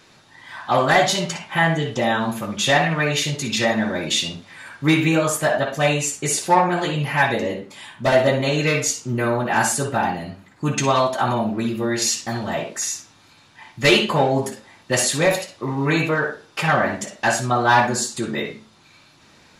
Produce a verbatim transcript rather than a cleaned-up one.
A legend handed down from generation to generation reveals that the place is formerly inhabited by the natives known as Tubanan, who dwelt among rivers and lakes. They called the swift river current as Malagos Tubig.